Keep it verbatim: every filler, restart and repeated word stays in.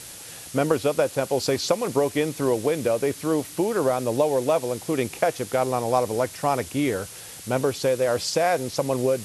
Members of that temple say someone broke in through a window. They threw food around the lower level, including ketchup, got on a lot of electronic gear. Members say they are saddened someone would